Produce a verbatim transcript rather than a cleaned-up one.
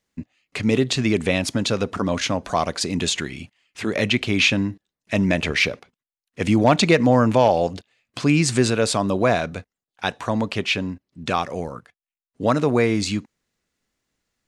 committed to the advancement of the promotional products industry through education and mentorship. If you want to get more involved, please visit us on the web at promo kitchen dot org. One of the ways you